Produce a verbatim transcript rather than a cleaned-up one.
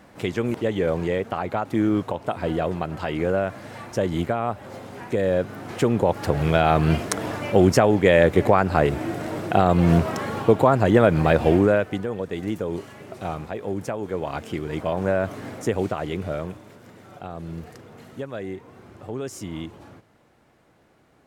其中一樣嘢大家都覺得係有問題嘅啦，就係而家嘅中國同誒澳洲嘅嘅關係，誒個關係因為唔係好咧，變咗我哋呢度誒喺澳洲嘅華僑嚟講咧，即係好大影響。誒，因為好多時